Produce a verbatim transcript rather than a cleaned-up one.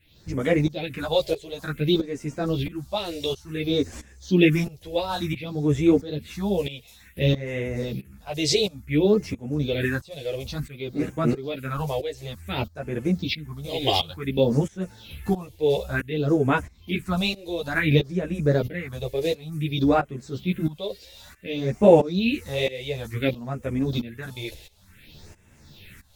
magari dite anche la vostra sulle trattative che si stanno sviluppando, sulle, sulle eventuali, diciamo così, operazioni. Eh, ad esempio ci comunica la redazione, caro Vincenzo, che per quanto riguarda la Roma, Wesley è fatta per venticinque milioni di bonus, colpo eh, della Roma. Il Flamengo darà il via libera a breve dopo aver individuato il sostituto. Eh, poi eh, ieri ha giocato novanta minuti nel derby